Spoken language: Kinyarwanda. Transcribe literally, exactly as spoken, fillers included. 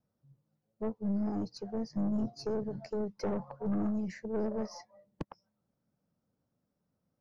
babona ikibazo nk'iki bakihutira kubimenyesha ubuyobozi